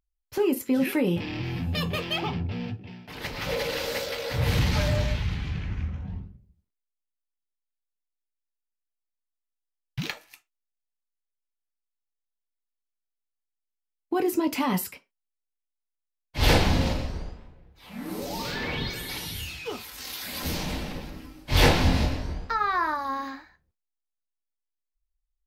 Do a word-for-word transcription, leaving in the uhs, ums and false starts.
Please feel free. What is my task?